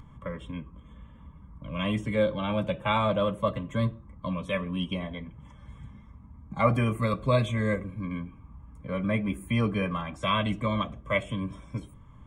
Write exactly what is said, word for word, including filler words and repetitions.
person. Like when I used to go, when I went to college, I would fucking drink almost every weekend, and I would do it for the pleasure, and it would make me feel good. My anxiety's going, my depression is